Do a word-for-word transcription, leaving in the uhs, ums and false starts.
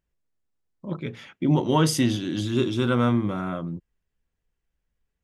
Ok. Et moi, moi aussi, j'ai j'ai- j'ai le même, euh,